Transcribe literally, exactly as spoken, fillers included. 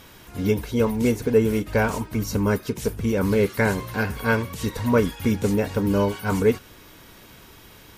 យើងខ្ញុំមានសេចក្តីរាយការណ៍អំពីសមាជិកសភាអាមេរិកអះអាងជាថ្មីពីទំនាក់ទំនងអាមេរិក